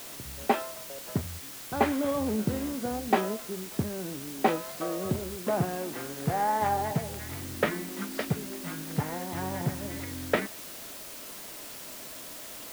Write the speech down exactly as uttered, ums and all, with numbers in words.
I know things are looking kind of sad, but I